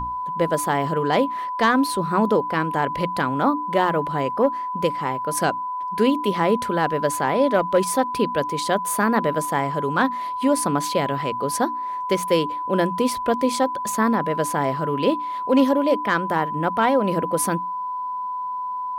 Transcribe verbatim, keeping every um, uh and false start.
व्यवसायहरूलाई काम सुहाउँदो कामदार भेट्टाउन गाह्रो भएको देखाएको छ। दुई तिहाई ठूला व्यवसाय र बैसठी प्रतिशत साना व्यवसायहरूमा यो समस्या रहेको छ। त्यस्तै उन्तिस प्रतिशत साना व्यवसायहरूले उनीहरूले कामदार नपाए उनीहरूको